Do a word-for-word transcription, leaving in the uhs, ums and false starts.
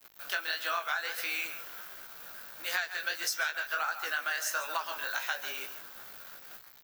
كمل الجواب عليه في نهاية المجلس بعد قراءتنا ما يسر الله من الأحاديث.